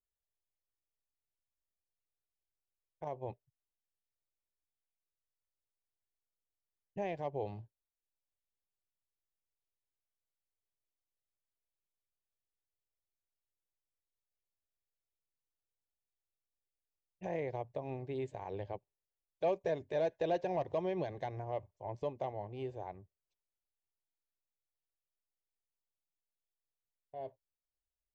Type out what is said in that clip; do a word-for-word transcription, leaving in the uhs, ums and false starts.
ครับผมใช่ครับผมใช่ครับต้องที่อีสานเลยครับแล้วแต่แต่ละแต่ละจังหวัดก็ไม่เหมือนกันนะครับของส้มตำของที่อีสานครับ